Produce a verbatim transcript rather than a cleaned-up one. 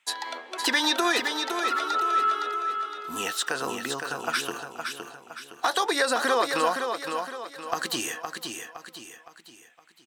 Тебе не дует? Тебе не дует? Нет, сказал Белка. А что? А что? А то бы я закрыл окно. А где? А где? А где? А где?